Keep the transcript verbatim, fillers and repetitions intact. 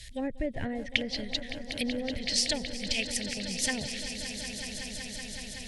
Wartbur's eyes glittered, and he wanted to stop and take some for himself.